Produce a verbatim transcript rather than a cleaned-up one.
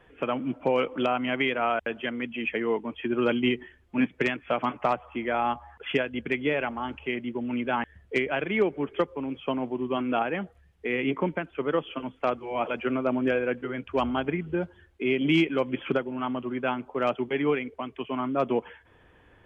È stata un po' la mia vera G M G, cioè io considero da lì un'esperienza fantastica sia di preghiera ma anche di comunità. E a Rio purtroppo non sono potuto andare, e in compenso però sono stato alla Giornata Mondiale della Gioventù a Madrid e lì l'ho vissuta con una maturità ancora superiore, in quanto sono andato